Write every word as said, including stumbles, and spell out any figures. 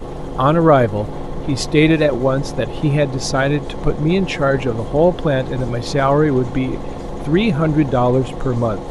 On arrival, he stated at once that he had decided to put me in charge of the whole plant and that my salary would be three hundred dollars per month.